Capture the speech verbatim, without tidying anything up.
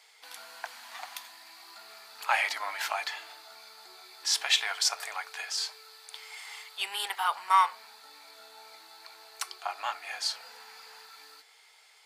I hate it when we fight. Especially over something like this. You mean about Mum? About Mum, yes.